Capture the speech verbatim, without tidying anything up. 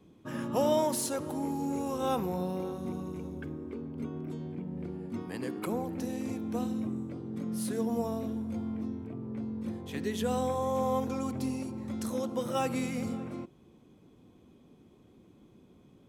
Au secours à moi, mais ne comptez pas sur moi. J'ai déjà englouti trop de braguis.